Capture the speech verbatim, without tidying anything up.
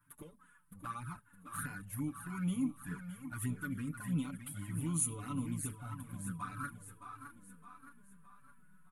barra Rádio Uninter. A gente também tem arquivos lá no uninter ponto com barra